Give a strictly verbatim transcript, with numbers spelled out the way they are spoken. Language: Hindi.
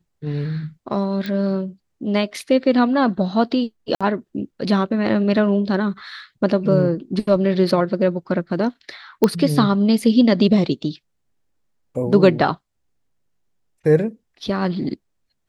हम्म। और नेक्स्ट डे फिर हम ना बहुत ही यार, जहाँ पे मेरा मेरा रूम था ना, मतलब हम्म। अ, जो हमने रिजॉर्ट वगैरह बुक कर रखा था, उसके हम्म। सामने से ही नदी बह रही थी, ओ। दुगड्डा। फिर? क्या